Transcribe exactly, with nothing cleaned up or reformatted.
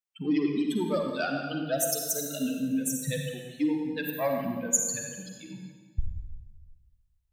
Toyo Ito war unter anderem Gastdozent an der Universität Tokio und der Frauen-Universität Tokio.